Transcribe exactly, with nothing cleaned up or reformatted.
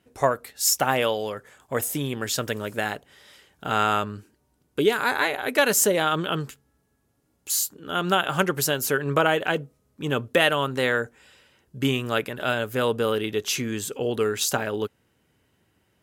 park style or, or theme or something like that. Um, but yeah, I, I gotta say I'm I'm I'm not one hundred percent certain, but I'd, I'd you know bet on there being like an uh, availability to choose older style look.